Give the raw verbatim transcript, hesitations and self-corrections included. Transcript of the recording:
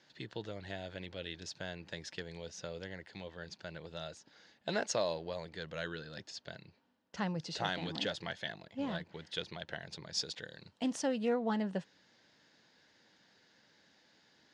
People don't have anybody to spend Thanksgiving with, so they're going to come over and spend it with us. And that's all well and good, but I really like to spend time with just time with just my family, yeah. like with just my parents and my sister. And, and so you're one of the